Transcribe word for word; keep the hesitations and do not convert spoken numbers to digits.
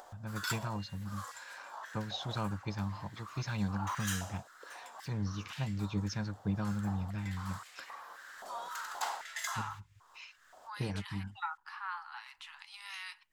那个街道什么的都塑造的非常好，就非常有那个氛围感，就你一看你就觉得像是回到那个年代一样。嗯，对呀，对呀。